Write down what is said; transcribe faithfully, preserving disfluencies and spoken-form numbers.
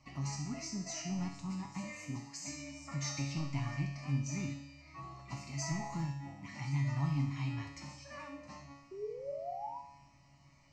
Aus Wilsons schlummert Tonne ein Floß und stechen damit in See, auf der Suche nach einer neuen Heimat.